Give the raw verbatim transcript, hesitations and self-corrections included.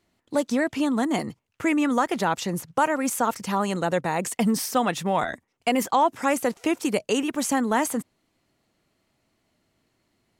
Like European linen, premium luggage options, buttery soft Italian leather bags, and so much more. And is all priced at fifty to eighty percent less than...